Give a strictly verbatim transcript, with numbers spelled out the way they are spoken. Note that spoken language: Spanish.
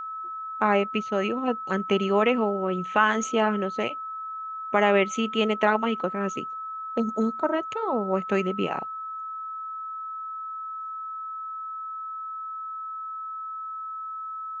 a episodios a- anteriores o infancias, no sé, para ver si tiene traumas y cosas así. ¿Es, es correcto o estoy desviada?